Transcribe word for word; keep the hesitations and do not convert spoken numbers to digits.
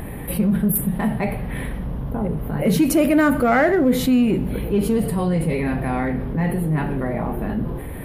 a few months back. Probably five. Is she taken off guard, or was she? Yeah, she was totally taken off guard. That doesn't happen very often.